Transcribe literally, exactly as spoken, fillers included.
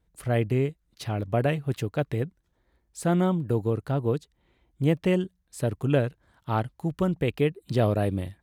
Friday ᱪᱷᱟᱹᱲ ᱵᱟᱰᱟᱭ ᱦᱚᱪᱚ ᱠᱟᱛᱮᱫ ᱥᱟᱱᱟᱢ ᱰᱚᱜᱚᱨ ᱠᱟᱜᱚᱡᱽ ᱧᱮᱛᱮᱞ, ᱥᱟᱨᱠᱩᱞᱟᱨ ᱟᱨ ᱠᱩᱯᱚᱱ ᱯᱮᱠᱮᱴ ᱡᱟᱣᱨᱟᱭ ᱢᱮ ᱾